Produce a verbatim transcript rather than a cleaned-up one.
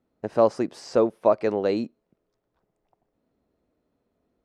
I fell asleep so fucking late.